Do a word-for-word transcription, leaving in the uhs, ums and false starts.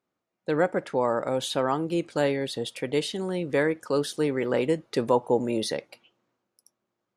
The repertoire of sarangi players is traditionally very closely related to vocal music.